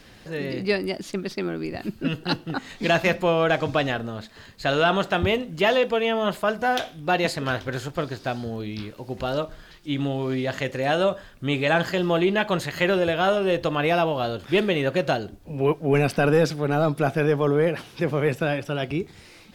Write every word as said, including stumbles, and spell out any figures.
Sí. Yo, ya, siempre se me olvidan. Gracias por acompañarnos. Saludamos también, ya le poníamos falta varias semanas, pero eso es porque está muy ocupado y muy ajetreado. Miguel Ángel Molina, consejero delegado de Tomarial Abogados. Bienvenido, ¿qué tal? Bu- buenas tardes, pues nada, un placer de volver, de volver a estar, estar aquí.